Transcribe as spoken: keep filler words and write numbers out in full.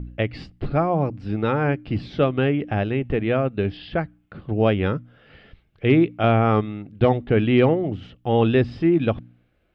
extraordinaire qui sommeille à l'intérieur de chaque croyant. Et euh, donc, les onze ont laissé leur